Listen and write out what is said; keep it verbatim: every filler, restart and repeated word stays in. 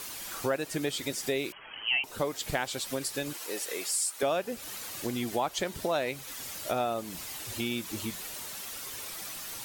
Credit to Michigan State. Coach Cassius Winston is a stud. When you watch him play, um, he he